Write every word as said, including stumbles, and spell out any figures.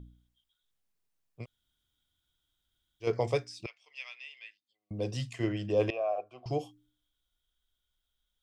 Heu, en fait, la première année, il m'a il m'a dit qu'il est allé à deux cours